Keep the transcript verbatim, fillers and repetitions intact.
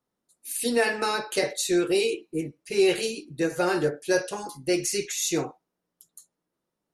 Finalement capturé, il périt devant le peloton d'exécution.